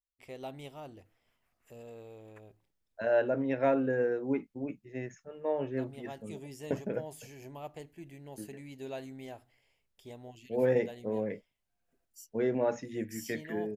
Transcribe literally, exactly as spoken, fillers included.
que l'amiral, euh, Euh, l'amiral, euh, oui, oui, j'ai son nom, j'ai oublié l'amiral son nom. Hiruzen, je pense, je, je me rappelle plus du nom, celui de la lumière qui a mangé le fruit de Oui, la lumière. oui, oui, moi aussi j'ai vu Sinon, quelques.